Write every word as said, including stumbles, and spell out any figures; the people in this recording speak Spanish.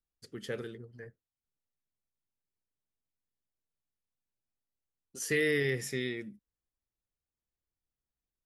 escuchar de League of Legends. Sí, sí,